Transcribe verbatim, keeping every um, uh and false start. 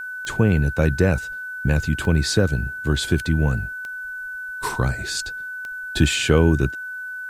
twain at thy death, Matthew twenty-seven, verse fifty-one. Christ, to show that